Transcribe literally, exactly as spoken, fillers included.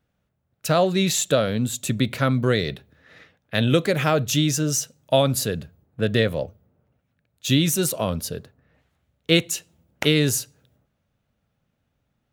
Tell these stones to become bread. And look at how Jesus answered the devil. Jesus answered, it is